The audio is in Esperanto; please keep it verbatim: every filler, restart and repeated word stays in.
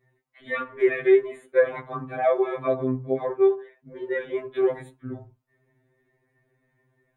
Iam mi revenis per la kontraŭa vagonpordo, mi ne lin trovis plu.